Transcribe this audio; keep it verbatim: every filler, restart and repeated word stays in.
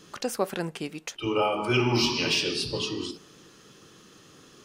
Czesław Rynkiewicz. Która wyróżnia się w sposób